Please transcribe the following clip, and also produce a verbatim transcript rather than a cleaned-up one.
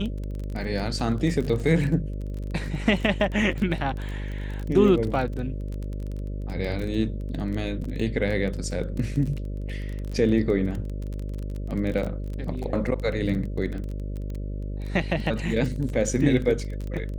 अरे यार शांति से तो फिर ना दूध उत्पादन। अरे यार ये मैं एक रह गया था शायद चलिए कोई ना, अब मेरा अब कंट्रोल कर ही लेंगे कोई ना। बच गया पैसे मेरे बच गए थोड़े।